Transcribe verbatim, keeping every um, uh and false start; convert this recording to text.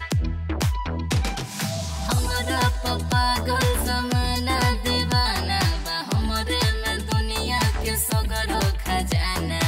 हमारा पागल जमाना दीवाना बा हमरे में दुनिया के सगरो खजाना।